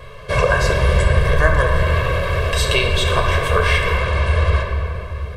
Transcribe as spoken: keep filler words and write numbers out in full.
Classic. Remember, this game's controversial.